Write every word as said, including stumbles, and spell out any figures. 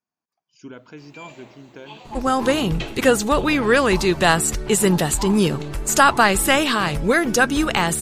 Sous la présidence de Clinton. Well-being, because what we really do best is invest in you. Stop by Say Hi. We're W S